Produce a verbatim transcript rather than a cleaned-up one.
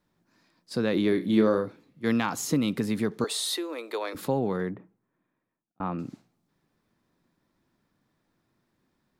so that you're you're you're not sinning. Because if you're pursuing going forward, um,